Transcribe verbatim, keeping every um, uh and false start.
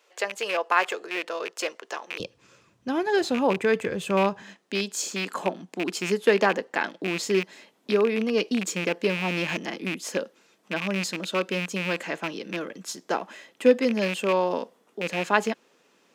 将近有八九个月都见不到面。然后那个时候我就会觉得说，比起恐怖，其实最大的感悟是，由于那个疫情的变化你很难预测，然后你什么时候边境会开放也没有人知道，就会变成说我才发现